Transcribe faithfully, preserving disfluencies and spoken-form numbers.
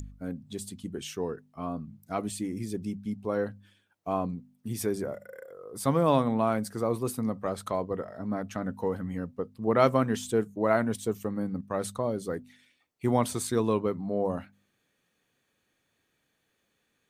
uh, just to keep it short. Um, obviously, he's a D P player. Um, he says uh, something along the lines, because I was listening to the press call, but I'm not trying to quote him here. But what I've understood, what I understood from him in the press call is like he wants to see a little bit more